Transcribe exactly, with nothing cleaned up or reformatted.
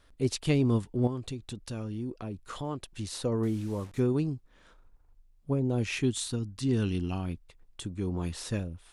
It came of wanting to tell you I can't be sorry you are going, when I should so dearly like to go myself.